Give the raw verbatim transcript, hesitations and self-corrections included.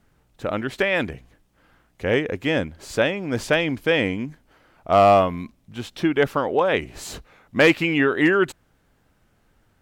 to understanding. Okay, again, saying the same thing, um, just two different ways. Making your ear